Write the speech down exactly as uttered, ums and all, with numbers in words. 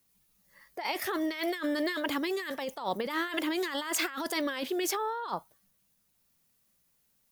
แต่ไอ้คำแนะนำนั้นน่ะมันทำให้งานไปต่อไม่ได้มันทำให้งานล่าช้าเข้าใจไหมพี่ไม่ชอบ